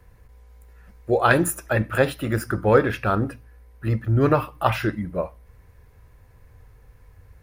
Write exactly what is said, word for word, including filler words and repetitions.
Wo einst ein prächtiges Gebäude stand, blieb nur noch Asche über.